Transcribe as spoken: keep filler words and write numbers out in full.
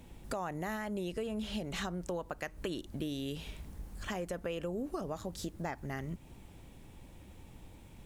ก่อนหน้านี้ก็ยังเห็นทำตัวปกติดีใครจะไปรู้ว่าเขาคิดแบบนั้น